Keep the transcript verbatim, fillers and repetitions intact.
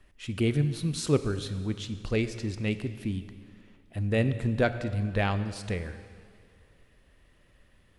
She gave him some slippers in which he placed his naked feet, and then conducted him down the stair.